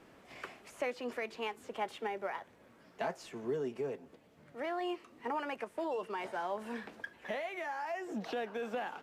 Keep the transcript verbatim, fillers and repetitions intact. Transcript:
Searching for a chance to catch my breath. That's really good. Really? I don't want to make a fool of myself. Hey guys, check this out.